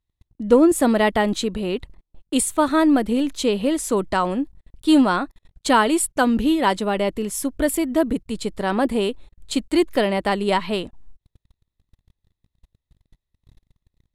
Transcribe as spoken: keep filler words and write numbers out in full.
दोन सम्राटांची भेट, इस्फहानमधील चेहेल सोटौन किंवा चाळीसस्तंभी राजवाड्यातील सुप्रसिद्ध भित्तिचित्रामध्ये चित्रित करण्यात आली आहे.